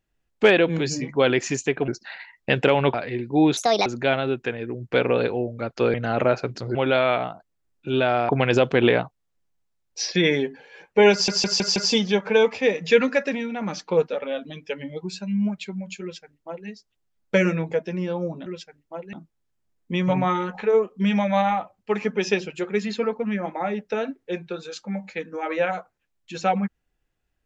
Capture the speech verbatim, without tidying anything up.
pero pues Ujú. igual existe como entra uno con el gusto y las ganas de tener un perro de, o un gato de una raza, entonces como la, la, como en esa pelea. Sí, pero sí, sí, sí, sí, yo creo que yo nunca he tenido una mascota realmente. A mí me gustan mucho, mucho los animales, pero nunca he tenido una. Los animales. Mi Mm. mamá, creo, mi mamá, porque pues eso, yo crecí solo con mi mamá y tal, entonces como que no había, yo estaba muy